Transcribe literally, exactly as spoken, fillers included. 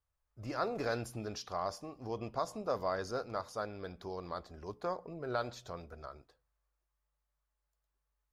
Die angrenzenden Straßen wurden passenderweise nach seinen Mentoren Martin Luther und Melanchthon benannt.